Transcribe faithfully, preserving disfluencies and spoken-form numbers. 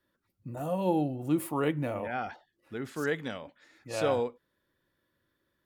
No, Lou Ferrigno. Yeah, Lou Ferrigno. Yeah. So